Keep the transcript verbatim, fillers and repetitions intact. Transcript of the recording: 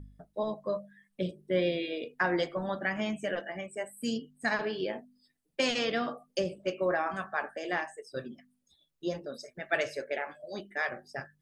tampoco. Este, hablé con otra agencia, la otra agencia sí sabía, pero este, cobraban aparte de la asesoría. Y entonces me pareció que era muy caro, o sea,